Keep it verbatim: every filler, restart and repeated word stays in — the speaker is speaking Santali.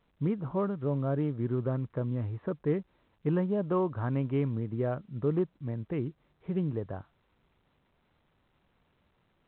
ᱢᱤᱫᱦᱚᱲ ᱨᱚᱝᱟᱹᱨᱤ ᱵᱤᱨᱩᱫᱟᱱ ᱠᱟᱹᱢᱤᱭᱟᱹ ᱦᱤᱥᱟᱹᱵᱛᱮ, ᱮᱞᱟᱦᱤᱭᱟ ᱫᱚ ᱜᱷᱟᱱᱮᱜᱮ ᱢᱤᱰᱤᱭᱟ ᱫᱚᱞᱤᱛ ᱢᱮᱱᱛᱮᱭ ᱦᱤᱲᱤᱧ ᱞᱮᱫᱟ ᱾